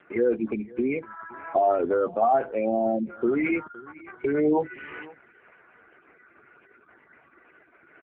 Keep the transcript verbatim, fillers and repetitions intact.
Here, as you can see, uh, they're about in three, two,